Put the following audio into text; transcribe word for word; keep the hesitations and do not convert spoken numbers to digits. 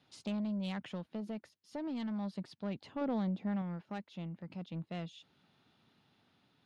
Standing the actual physics, some animals exploit total internal reflection for catching fish.